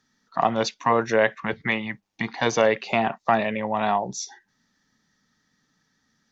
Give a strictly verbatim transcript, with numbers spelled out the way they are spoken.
on this project with me because I can't find anyone else.